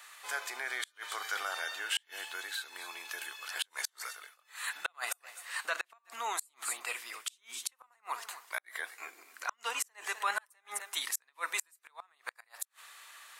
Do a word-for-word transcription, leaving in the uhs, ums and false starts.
Da, tineri, ești reporter la radio și ai dorit să-mi iei un interviu. Așa mi-ai spus la telefon. Da, maestre, dar de fapt nu un simplu interviu, ci ceva mai mult. Adică? Am dorit să ne depănați amintiri, să ne vorbiți despre oamenii pe care i-ați...